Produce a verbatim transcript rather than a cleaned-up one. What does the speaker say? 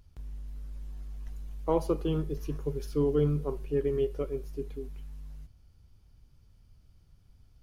Außerdem ist sie Professorin am Perimeter-Institut.